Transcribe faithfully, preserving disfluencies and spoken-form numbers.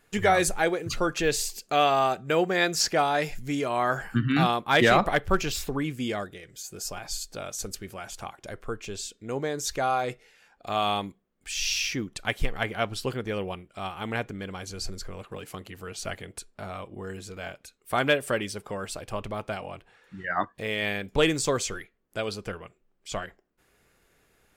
You guys, I went and purchased uh, No Man's Sky V R. Mm-hmm. Um, I actually yeah. I purchased three V R games this last uh, since we've last talked. I purchased No Man's Sky. Um, shoot, I can't. I, I was looking at the other one. Uh, I'm gonna have to minimize this, and it's gonna look really funky for a second. Uh, where is it at? Five Nights at Freddy's, of course. I talked about that one. Yeah. And Blade and Sorcery. That was the third one. Sorry.